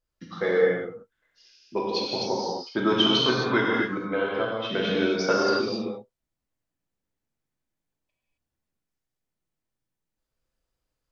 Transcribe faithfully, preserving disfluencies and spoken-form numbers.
Je suis très. Dans toutes circonstances. Tu fais d'autres choses, toi, du coup, avec tes Blood américains. J'imagine ça aussi.